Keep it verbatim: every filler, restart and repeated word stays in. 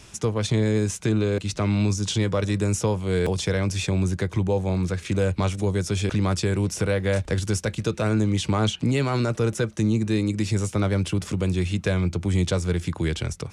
To właśnie styl jakiś tam muzycznie bardziej dance'owy, otwierający się o muzykę klubową. Za chwilę masz w głowie coś w klimacie roots, reggae, także to jest taki totalny miszmasz. Nie mam na to recepty nigdy, nigdy się zastanawiam, czy utwór będzie hitem, to później czas weryfikuje często.